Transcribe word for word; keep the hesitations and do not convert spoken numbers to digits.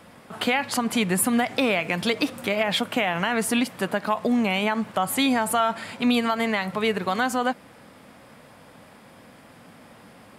sjokkert, samtidig som det egentlig ikke er sjokkerende hvis du lytter til hva unge jenter sier. Altså, i min venninnegjeng på videregående så var det